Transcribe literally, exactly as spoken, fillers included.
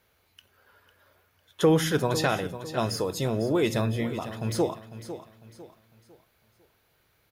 周世宗下令让左精吴魏将军马崇作。